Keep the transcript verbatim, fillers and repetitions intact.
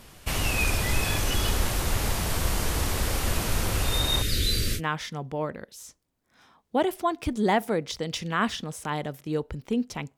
national borders? What if one could leverage the international side of the Open Think Tank